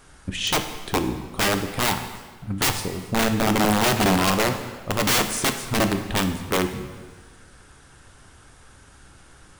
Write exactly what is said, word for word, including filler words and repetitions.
ship to called the Cat, a vessel formed on a Norwegian model of about six hundred tons burden.